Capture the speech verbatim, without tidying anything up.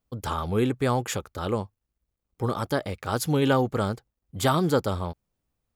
धा मैल पेंवंक शकतालों, पूण आतां एकाच मैलां उपरांत जाम जातां हांव.